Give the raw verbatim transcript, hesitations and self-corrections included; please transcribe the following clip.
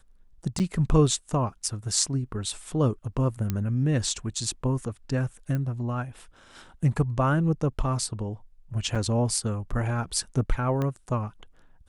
The decomposed thoughts of the sleepers float above them in a mist which is both of death and of life, and combine with the possible, which has also, perhaps, the power of thought,